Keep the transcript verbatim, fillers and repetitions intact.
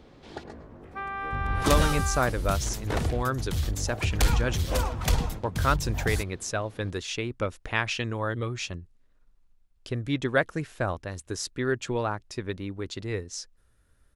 flowing inside of us in the forms of conception or judgment, or concentrating itself in the shape of passion or emotion, can be directly felt as the spiritual activity which it is.